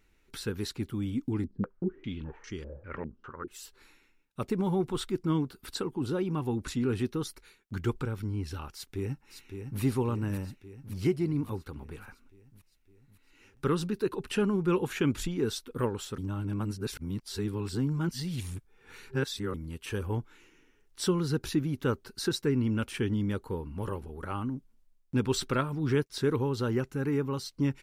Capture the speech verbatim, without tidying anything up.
se vyskytují ulice užší než je Rolls-Royce. A ty mohou poskytnout vcelku zajímavou příležitost k dopravní zácpě, vyvolané jediným automobilem. Pro zbytek občanů byl ovšem příjezd Rolls-Royce něčeho, co lze přivítat se stejným nadšením jako morovou ránu, nebo zprávu, že Cirhóza jater je vlastně